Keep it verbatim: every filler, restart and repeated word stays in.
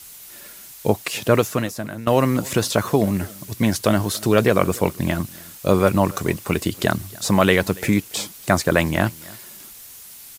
Och det har då funnits en enorm frustration, åtminstone hos stora delar av befolkningen, över nollcovid-politiken som har legat och pyrt ganska länge.